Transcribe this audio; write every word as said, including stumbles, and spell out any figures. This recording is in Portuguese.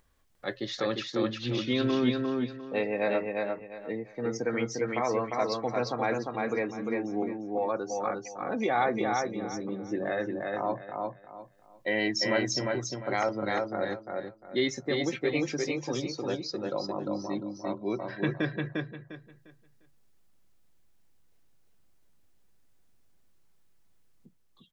a questão, a questão de destinos, destinos é, é, é, financeiramente falando, sabe? Se compensa mais aqui no Brasil, Brasil horas, sabe? A viagem, viagem, assim, leve, leve, tal. É, isso mais assim, mais assim, prazo, né, cara, cara? E aí você tem alguma experiência assim com isso, né? Você dá uma luzinha, por favor.